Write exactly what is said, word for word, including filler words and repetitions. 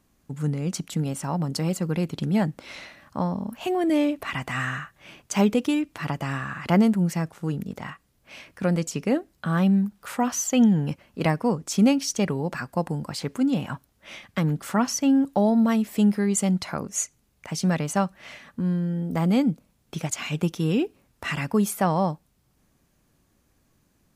부분을 집중해서 먼저 해석을 해드리면 어, 행운을 바라다, 잘 되길 바라다 라는 동사 구입니다. 그런데 지금 I'm crossing 이라고 진행 시제로 바꿔본 것일 뿐이에요. I'm crossing all my fingers and toes. 다시 말해서 음, 나는 네가 잘 되길 바라고 있어.